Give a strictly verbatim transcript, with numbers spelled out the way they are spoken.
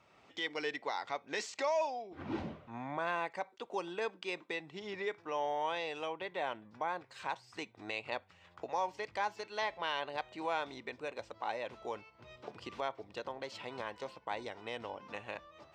เกมกันเลยดีกว่าครับ let's go มาครับทุกคนเริ่มเกมเป็นที่เรียบร้อยเราได้ด่านบ้านคลาสสิกนะครับผมเอาเซตการ์ดเซตแรกมานะครับที่ว่ามีเป็นเพื่อนกับสไปร์อะทุกคนผมคิดว่าผมจะต้องได้ใช้งานเจ้าสไปร์อย่างแน่นอนนะฮะ